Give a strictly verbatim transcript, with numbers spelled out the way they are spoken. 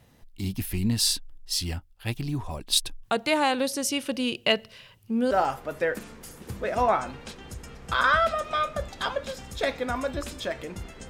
ikke findes, siger Rikke Liv Holst. Og det har jeg lyst til at sige, fordi at møder... But they're... Wait, hold on. I'm, I'm, I'm, I'm just checking, I'm just checking.